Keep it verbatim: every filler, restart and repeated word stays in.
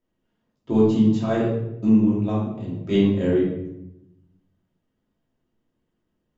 Toh Chin Chye Ng Woon Lam and Paine Eric